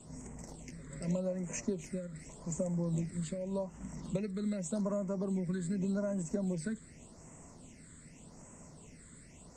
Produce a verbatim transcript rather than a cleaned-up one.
Hammalaring xush kelibsizlar. Xursand bo'ldik inshaalloh. Bilib bilmasdan bironta bir muxlisni dilni ranjitgan bo'lsak,